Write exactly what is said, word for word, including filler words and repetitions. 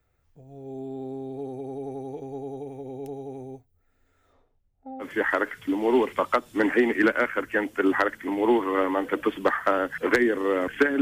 في حركة المرور فقط، من حين إلى آخر كانت حركة المرور معناتها تصبح غير سهلة.